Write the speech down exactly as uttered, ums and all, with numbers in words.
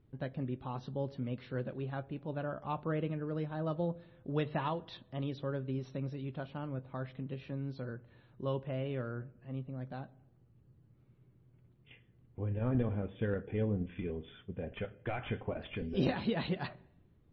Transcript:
that can be possible to make sure that we have people that are operating at a really high level without any sort of these things that you touched on with harsh conditions or low pay or anything like that? Well, now I know how Sarah Palin feels with that gotcha question. Yeah, yeah, yeah.